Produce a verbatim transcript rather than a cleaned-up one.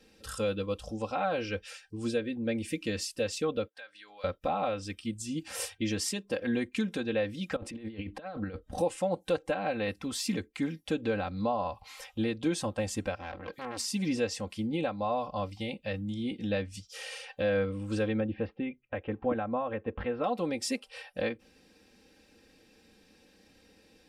de votre ouvrage, vous avez une magnifique citation d'Octavio Paz qui dit, et je cite, « Le culte de la vie, quand il est véritable, profond, total, est aussi le culte de la mort. Les deux sont inséparables. Une civilisation qui nie la mort en vient à nier la vie. Euh, » Vous avez manifesté à quel point la mort était présente au Mexique. Euh,